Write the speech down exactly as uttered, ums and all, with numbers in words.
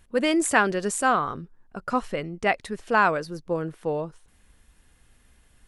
Within sounded a psalm. A coffin decked with flowers was borne forth.